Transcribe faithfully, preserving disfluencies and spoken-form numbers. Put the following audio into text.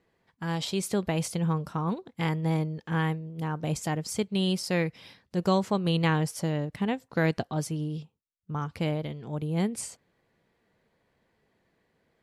Uh, she's still based in Hong Kong, and then I'm now based out of Sydney. So the goal for me now is to kind of grow the Aussie market and audience.